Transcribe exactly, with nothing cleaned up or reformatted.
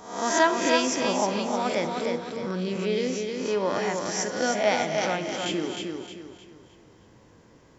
Some things for me more than motivate, they will have to circle back and join the queue.